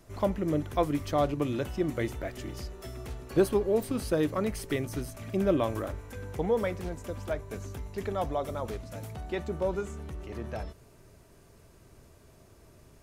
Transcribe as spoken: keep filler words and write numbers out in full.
complement of rechargeable lithium-based batteries. This will also save on expenses in the long run. For more maintenance tips like this, click on our blog on our website. Get to Builders, get it done.